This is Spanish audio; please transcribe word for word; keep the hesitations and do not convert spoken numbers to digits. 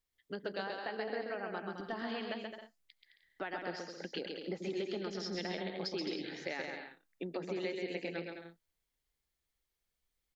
Nos tocaba tal vez reprogramar nuestras agendas para, pues, porque decirle que no a esa señora era imposible, o sea, imposible decirle que no.